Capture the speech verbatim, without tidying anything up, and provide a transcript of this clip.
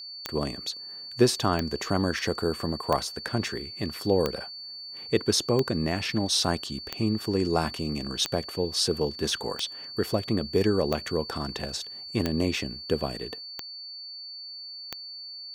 Williams. This time the tremor shook her from across the country in Florida. It bespoke a national psyche painfully lacking in respectful civil discourse, reflecting a bitter electoral contest in a nation divided.